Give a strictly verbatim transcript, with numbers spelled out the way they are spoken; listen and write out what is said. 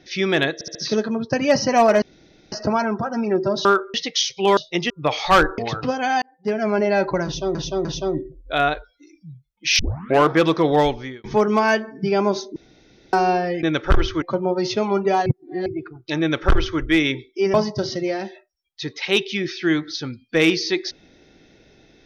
few minutes. Que lo que me gustaría hacer ahora es tomar un par de minutos. Just explore in just the heart more. Explorar de una manera de corazón, corazón, corazón. Uh, more biblical worldview. Formar, digamos, uh, then the purpose would cosmovisión mundial. And then the purpose would be y el propósito sería to take you through some basics